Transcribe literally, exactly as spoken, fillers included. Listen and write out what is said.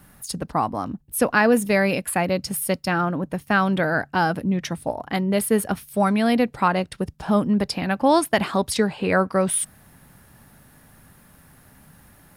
to the problem. So I was very excited to sit down with the founder of Nutrafol. And this is a formulated product with potent botanicals that helps your hair grow